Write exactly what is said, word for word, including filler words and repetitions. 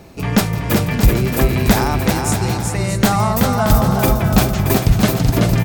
Baby, I've been sleeping all alone.